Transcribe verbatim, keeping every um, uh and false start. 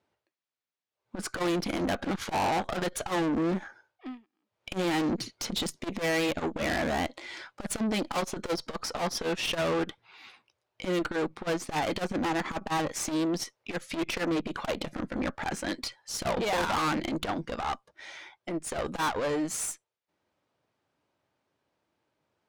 was going to end up in a fall of its own, mm. and to just be very aware of it. But something else that those books also showed in a group was that it doesn't matter how bad it seems, your future may be quite different from your present. So yeah. hold on and don't give up. And so that was